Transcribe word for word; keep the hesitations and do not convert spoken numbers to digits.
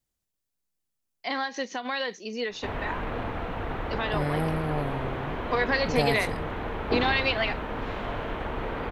Unless it's somewhere that's easy to ship back, if I don't like it. Or if I could Oh, take it in. gotcha. You know what I mean? Like